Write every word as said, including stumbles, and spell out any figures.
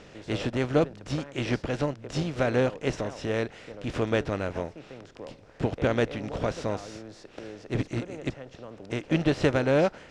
Et je développe dix et je présente dix valeurs essentielles qu'il faut mettre en avant pour permettre une croissance. Et, et, et, et une de ces valeurs,